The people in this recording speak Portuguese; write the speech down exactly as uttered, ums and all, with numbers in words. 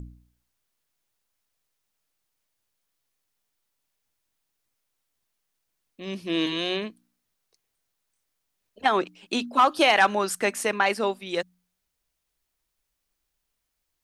Uhum. Não, e e qual que era a música que você mais ouvia?